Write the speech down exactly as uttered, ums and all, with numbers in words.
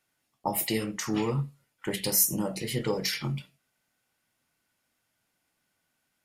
Auf deren Tour durch das nördliche Deutschland.